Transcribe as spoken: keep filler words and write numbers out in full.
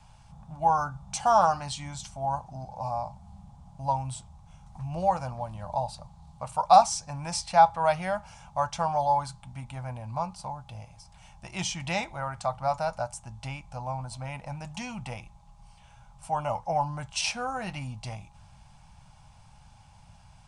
word term is used for uh, loans more than one year also. But for us, in this chapter right here, our term will always be given in months or days. The issue date, we already talked about that. That's the date the loan is made, and the due date for note, or maturity date.